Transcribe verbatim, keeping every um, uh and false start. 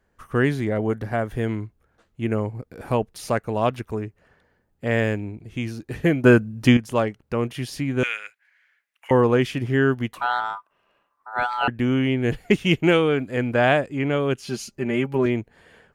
crazy, I would have him, you know, helped psychologically. And he's and the dude's like, don't you see the correlation here between what you're doing and, you know, and, and that, you know, it's just enabling